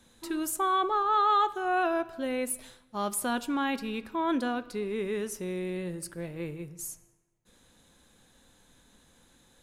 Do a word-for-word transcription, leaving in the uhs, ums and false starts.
To some other place, of such mighty conduct is his grace.